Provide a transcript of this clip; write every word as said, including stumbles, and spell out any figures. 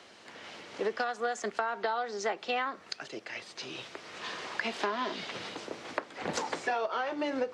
If it costs less than five dollars, does that count? I'll take iced tea. Okay, fine. So I'm in the